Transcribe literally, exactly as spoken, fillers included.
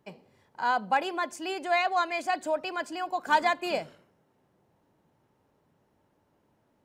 आ, बड़ी मछली जो है वो हमेशा छोटी मछलियों को खा जाती है।